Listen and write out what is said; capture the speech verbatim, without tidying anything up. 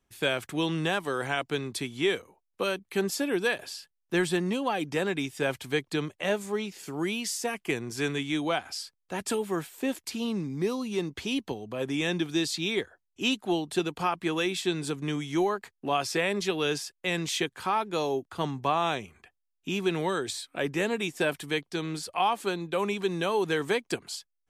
theft will never happen to you. But consider this. There's a new identity theft victim every three seconds in the U S That's over fifteen million people by the end of this year, equal to the populations of New York, Los Angeles, and Chicago combined. Even worse, identity theft victims often don't even know they're victims.